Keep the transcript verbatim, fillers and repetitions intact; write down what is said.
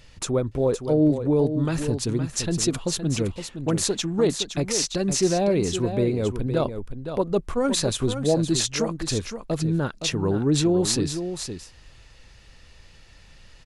to employ old world methods of intensive husbandry when such rich, extensive areas were being opened up. But the process was one destructive of natural resources.